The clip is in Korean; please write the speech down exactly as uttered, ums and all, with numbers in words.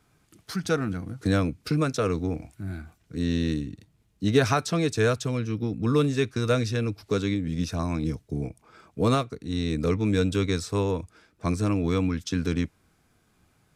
풀 자르는다고요? 그냥 풀만 자르고 네. 이 이게 하청에 재하청을 주고 물론 이제 그 당시에는 국가적인 위기 상황이었고 워낙 이 넓은 면적에서 방사능 오염 물질들이